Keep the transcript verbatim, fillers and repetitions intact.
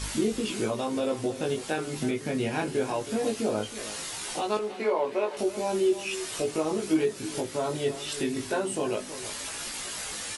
Yetişmiyor. Adamlara botanikten mekaniğe her bir halka öğretiyorlar. Adam diyor orada toprağını yetiş, toprağını üretip, toprağını yetiştirdikten sonra